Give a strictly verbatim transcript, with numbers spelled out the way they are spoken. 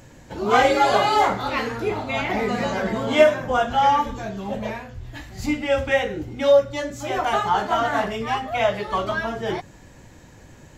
Nhiệm của nó xin điều bền nhô chân xe tại thảo cho tại nên nhãn kèo để có trong phát triển